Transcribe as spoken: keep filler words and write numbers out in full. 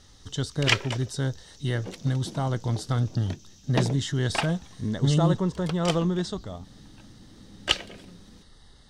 V České republice je neustále konstantní. Nezvyšuje se. Neustále mění... konstantní, ale velmi vysoká.